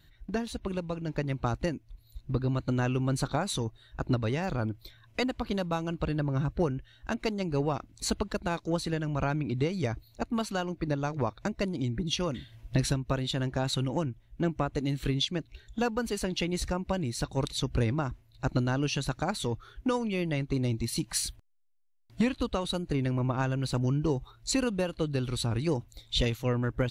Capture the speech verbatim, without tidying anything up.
dahil sa paglabag ng kanyang patent. Bagamat nanalo man sa kaso at nabayaran, ay napakinabangan pa rin ng mga Hapon ang kanyang gawa sapagkat nakakuha sila ng maraming ideya at mas lalong pinalawak ang kanyang imbensyon. Nagsampa rin siya ng kaso noon ng patent infringement laban sa isang Chinese company sa Korte Suprema at nanalo siya sa kaso noong year nineteen ninety-six. Year two thousand three nang mamaalam na sa mundo si Roberto Del Rosario. Siya ay former president